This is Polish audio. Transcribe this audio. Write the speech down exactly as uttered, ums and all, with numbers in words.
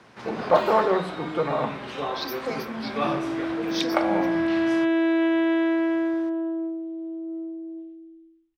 Wszystko jest możliwe. Wszystko.